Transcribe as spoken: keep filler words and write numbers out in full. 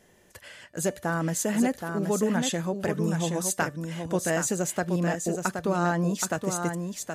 Zeptáme se hned v úvodu našeho prvního hosta. Poté se zastavíme u aktuálních statistik